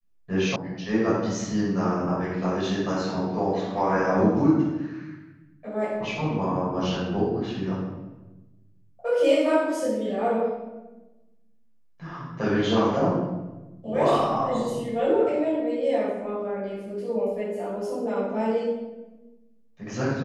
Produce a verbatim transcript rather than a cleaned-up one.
les champs budget, la piscine euh, avec la végétation dense comparée à Ubud. Ouais. Franchement, moi, moi j'aime beaucoup celui-là. Ok, va pour celui-là alors. T'as vu le jardin? Ouais, je suis, je Waouh! suis vraiment émerveillée à voir euh, les photos. En fait, ça ressemble à un palais. Exactement.